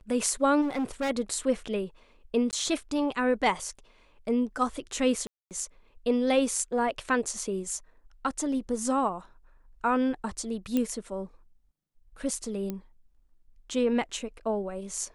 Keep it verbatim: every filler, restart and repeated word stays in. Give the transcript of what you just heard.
They swung and threaded swiftly, in shifting arabesque, in Gothic traceries, in lace-like fantasies, utterly bizarre, unutterly beautiful, crystalline, geometric always.